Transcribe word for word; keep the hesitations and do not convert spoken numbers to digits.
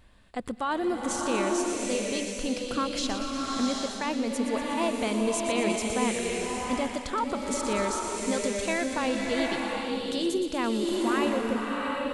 At the bottom of the stairs lay a big pink conch shell amid the fragments of what had been Miss Barry's platter, and at the top of the stairs knelt a terrified baby, gazing down with wide open eyes.